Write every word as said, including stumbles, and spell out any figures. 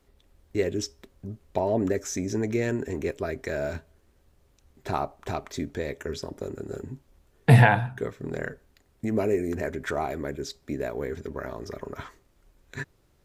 Yeah, just bomb next season again and get like a top top two pick or something, and then Yeah. go from there. You might not even have to try. It might just be that way for the Browns. I don't know.